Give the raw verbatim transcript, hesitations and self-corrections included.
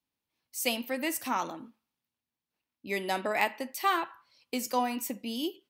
Same for this column. Your number at the top is going to be